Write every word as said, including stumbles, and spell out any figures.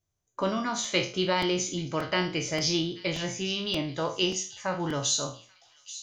Con unos festivales importantes allí, el recibimiento es fabuloso.